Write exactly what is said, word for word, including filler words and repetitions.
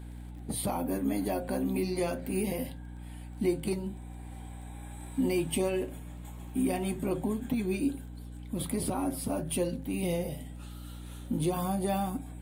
सागर में जाकर मिल जाती है, लेकिन नेचर यानी प्रकृति भी उसके साथ साथ चलती है। जहाँ जहाँ